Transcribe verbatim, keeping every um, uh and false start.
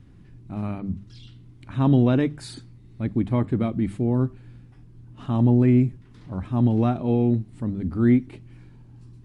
Um, homiletics, like we talked about before, homily or homileo from the Greek,